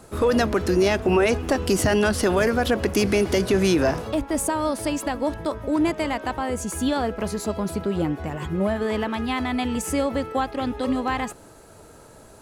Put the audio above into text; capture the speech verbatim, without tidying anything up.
Una oportunidad como esta quizás no se vuelva a repetir mientras yo viva. Este sábado seis de agosto, únete a la etapa decisiva del proceso constituyente a las nueve de la mañana en el Liceo B cuatro Antonio Varas.